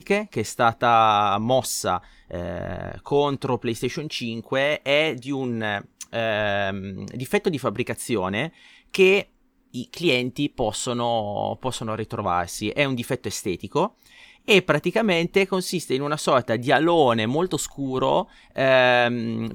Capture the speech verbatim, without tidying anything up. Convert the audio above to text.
che è stata mossa eh, contro PlayStation cinque è di un eh, difetto di fabbricazione che i clienti possono, possono ritrovarsi. È un difetto estetico e praticamente consiste in una sorta di alone molto scuro ehm,